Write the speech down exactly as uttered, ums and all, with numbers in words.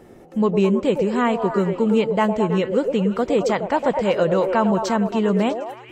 Một biến thể thứ hai của cường cung hiện đang thử nghiệm ước tính có thể chặn các vật thể ở độ cao một trăm ki lô mét.